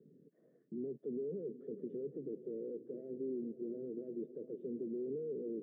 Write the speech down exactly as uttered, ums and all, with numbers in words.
molto bene, semplicemente perché Draghi il governo Draghi sta facendo bene e